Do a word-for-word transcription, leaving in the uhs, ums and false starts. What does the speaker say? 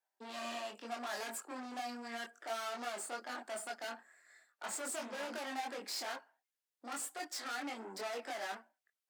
नाहीये किंवा मलाच कोणी नाही मिळत का, मग असं का तसं का, असं सगळं करण्यापेक्षा मस्त छान एन्जॉय करा.